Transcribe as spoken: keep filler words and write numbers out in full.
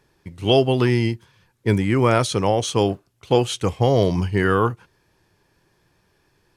globally in the U S and also close to home here.